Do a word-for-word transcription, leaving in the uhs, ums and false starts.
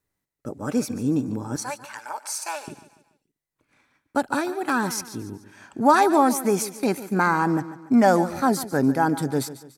But what his meaning was, I cannot say. But I would ask you, why was this fifth man no husband unto the